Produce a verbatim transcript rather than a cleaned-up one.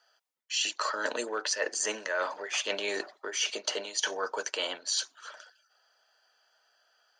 She currently works at Zynga, where she can do, where she continues to work with games.